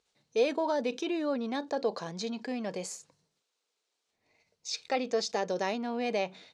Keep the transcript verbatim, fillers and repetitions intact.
英語ができるようになったと感じにくいのです。しっかりとした土台の上で